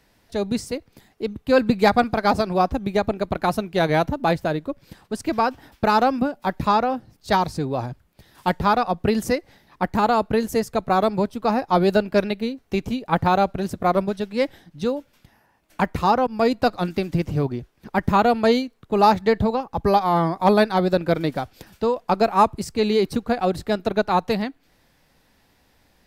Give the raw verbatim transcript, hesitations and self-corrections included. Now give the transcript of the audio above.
चौबीस से केवल विज्ञापन प्रकाशन हुआ था, विज्ञापन का प्रकाशन किया गया था बाईस तारीख को। उसके बाद प्रारंभ अठारह चार से हुआ है, अठारह अप्रैल से अठारह अप्रैल से इसका प्रारंभ हो चुका है। आवेदन करने की तिथि अठारह अप्रैल से प्रारंभ हो चुकी है, जो अठारह मई तक अंतिम तिथि होगी। अठारह मई को लास्ट डेट होगा ऑनलाइन आवेदन करने का। तो अगर आप इसके लिए इच्छुक है और इसके अंतर्गत आते हैं